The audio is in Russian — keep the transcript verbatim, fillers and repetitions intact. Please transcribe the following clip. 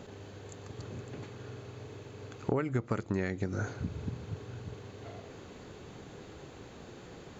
ольга портнягина